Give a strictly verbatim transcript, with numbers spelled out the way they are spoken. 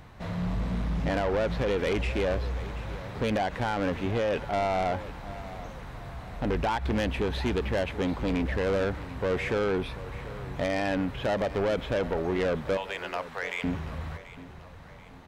and our website is H C S clean dot com, and if you hit uh, under documents, you'll see the trash bin cleaning trailer brochures. And sorry about the website, but we are building and upgrading